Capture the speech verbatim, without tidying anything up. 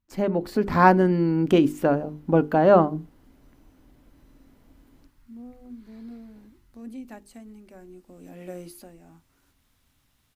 제 몫을 다하는 게 있어요. 뭘까요? 문, 문을, 문이 닫혀 있는 게 아니고 열려 있어요.